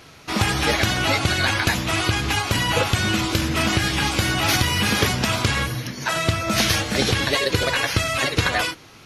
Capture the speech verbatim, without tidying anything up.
Gerakan kaki, gerakan kanan. Ini, ada yang lebih coba angkat. Ada yang lebih angkat.